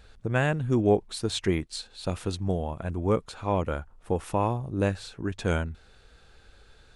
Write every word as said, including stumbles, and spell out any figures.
The man who walks the streets suffers more and works harder for far less return.